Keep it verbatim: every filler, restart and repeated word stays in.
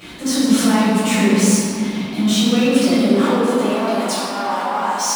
This was the flag of truce, and she waved it in hope that the evidence would know what it was.